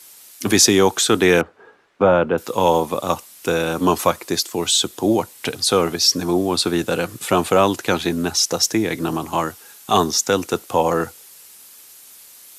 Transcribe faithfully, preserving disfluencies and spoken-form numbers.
Vi ser också det värdet av att eh, man faktiskt får support, servicenivå och så vidare. Framförallt kanske i nästa steg när man har anställt ett par